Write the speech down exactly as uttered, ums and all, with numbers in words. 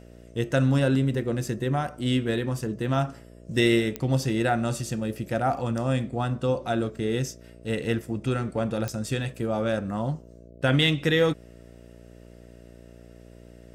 están muy al límite con ese tema y veremos el tema de cómo seguirá, ¿no? Si se modificará o no en cuanto a lo que es eh, el futuro, en cuanto a las sanciones que va a haber, ¿no? También creo